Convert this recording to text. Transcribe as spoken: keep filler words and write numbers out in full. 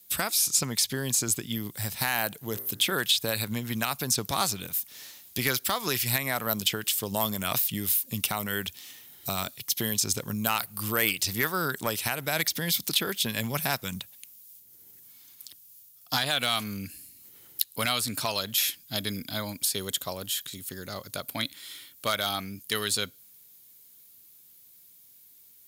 perhaps some experiences that you have had with the church that have maybe not been so positive. Because probably if you hang out around the church for long enough, you've encountered uh, experiences that were not great. Have you ever like had a bad experience with the church, and, and what happened? I had, um, when I was in college, I didn't, I won't say which college because you figured it out at that point, but um, there was a